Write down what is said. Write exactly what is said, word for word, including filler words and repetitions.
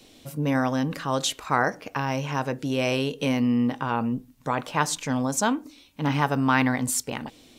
Maryland, College Park. I have a B A in um, broadcast journalism, and I have a minor in Spanish.